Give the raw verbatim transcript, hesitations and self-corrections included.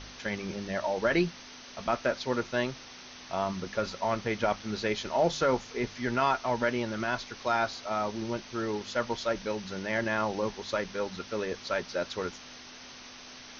training in there already about that sort of thing, um, because on-page optimization. Also, if you're not already in the master class, uh, we went through several site builds in there now, local site builds, affiliate sites, that sort of thing.